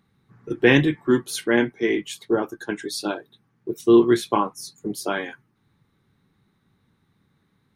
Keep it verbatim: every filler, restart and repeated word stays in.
The bandit groups rampaged throughout the countryside, with little response from Siam.